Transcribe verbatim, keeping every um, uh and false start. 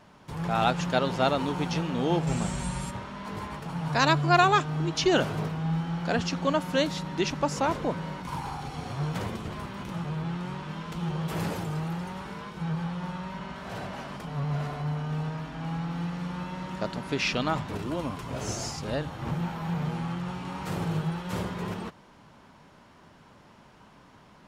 Caraca, os caras usaram a nuvem de novo, mano. Caraca, o cara lá. Mentira. O cara esticou na frente. Deixa eu passar, pô. Os caras estão fechando a rua, mano. É sério.